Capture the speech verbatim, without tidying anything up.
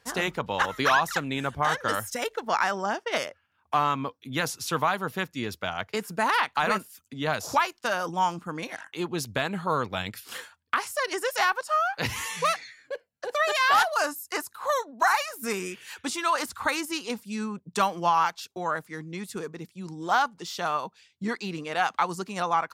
Unmistakable. The awesome Nina Parker. Unmistakable. I love it. Um, yes, Survivor fifty is back. It's back. I don't. Yes, quite the long premiere. It was Ben-Hur length. I said, "Is this Avatar?" What? Three hours. It's crazy. But you know, it's crazy if you don't watch or if you're new to it. But if you love the show, you're eating it up. I was looking at a lot of